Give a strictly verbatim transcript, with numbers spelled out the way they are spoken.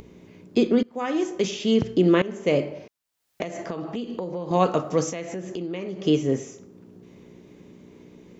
It requires a shift in mindset as complete overhaul of processes in many cases.